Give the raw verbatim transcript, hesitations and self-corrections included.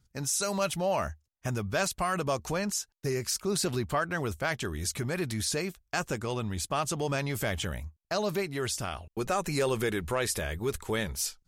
and so much more. And the best part about Quince, they exclusively partner with factories committed to safe, ethical, and responsible manufacturing. Elevate your style without the elevated price tag with Quince.